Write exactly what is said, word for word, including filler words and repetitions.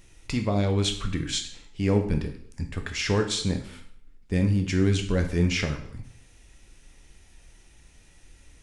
T-vial was produced. He opened it and took a short sniff. Then he drew his breath in sharply.